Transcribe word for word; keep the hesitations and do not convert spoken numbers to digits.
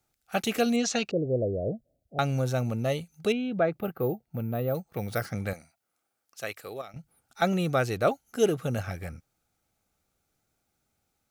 आथिखालनि साइकेल गलायाव आं मोजां मोन्नाय बै बाइकफोरखौ मोन्नायाव रंजाखांदों, जायखौ आं आंनि बाजेटआव गोरोबहोनो हागोन।